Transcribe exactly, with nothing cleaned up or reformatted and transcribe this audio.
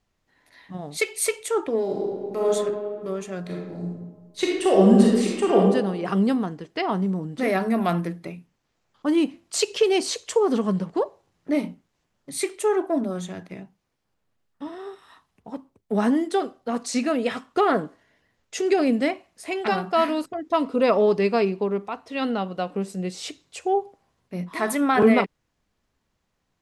어. 식, 식초도 넣으셔, 넣으셔야 되고. 식초 언제, 식초를 언제 넣어? 양념 만들 때? 아니면 네, 언제? 양념 만들 때. 아니, 치킨에 식초가 들어간다고? 네, 식초를 꼭 넣으셔야 돼요. 아, 완전, 나 지금 약간 충격인데? 아, 생강가루, 설탕, 그래, 어, 내가 이거를 빠뜨렸나 보다. 그럴 수 있는데, 식초? 네, 다진 얼마? 마늘,